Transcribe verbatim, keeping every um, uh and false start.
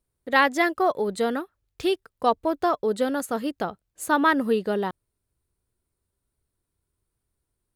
ରାଜାଙ୍କ ଓଜନ ଠିକ୍ କପୋତ ଓଜନ ସହିତ ସମାନ୍ ହୋଇଗଲା ।